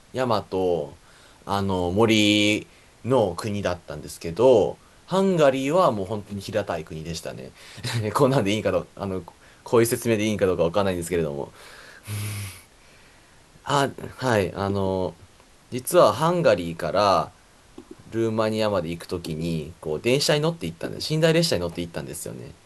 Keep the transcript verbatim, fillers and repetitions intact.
山と、あの、森の国だったんですけど、ハンガリーはもう本当に平たい国でしたね。こんなんでいいかと、あの、こういう説明でいいんかどうかわかんないんですけれども。あ、はい、あの、実はハンガリーからルーマニアまで行くときに、こう、電車に乗って行ったんです。寝台列車に乗って行ったんですよね。